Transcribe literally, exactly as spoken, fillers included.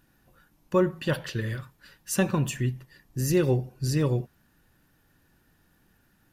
Paul-Pierre Clerc, cinquante-huit, zéro zéro